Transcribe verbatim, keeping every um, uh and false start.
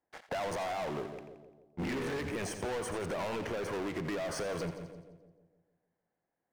That was our outlet. Music and sports was the only place where we could be ourselves and